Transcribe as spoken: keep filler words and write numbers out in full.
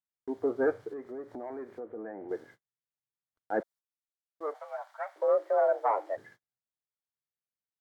who possess a great knowledge of the language. I person has personal advantage.